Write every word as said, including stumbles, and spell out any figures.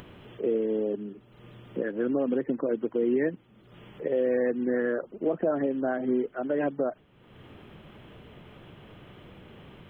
ciidamada maraykanku ay duqeeyeen warkaan haynaahi annaga hadda